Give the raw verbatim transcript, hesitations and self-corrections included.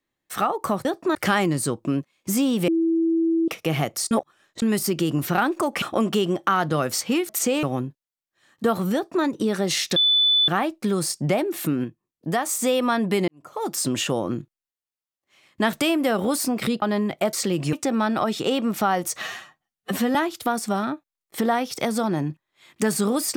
Frau Koch wird man keine Suppen. Sie wird gehetzt. No, müsse gegen Franco und gegen Adolfs Hilfe zählen. Doch wird man ihre Streitlust dämpfen, das sehe man binnen kurzem schon. Nachdem der Russenkrieg begonnen, erzlegte man euch ebenfalls, vielleicht war's wahr, vielleicht ersonnen, dass Russland